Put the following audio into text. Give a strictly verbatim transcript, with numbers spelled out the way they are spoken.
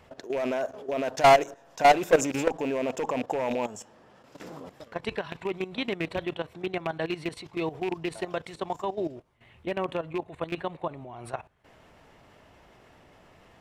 wana, wana taarifa zilizoko ni wanatoka mkoa wa Mwanza. Katika hatua nyingine imetajwa tathmini ya maandalizi ya siku ya uhuru Desemba tisa mwaka huu yanayotarajiwa kufanyika mkoani Mwanza.